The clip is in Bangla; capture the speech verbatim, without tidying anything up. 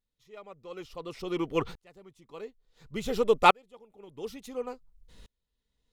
সে আমার দলের সদস্যদের উপর চেঁচামেচি করে, বিশেষত তাদের যখন কোনো দোষই ছিল না।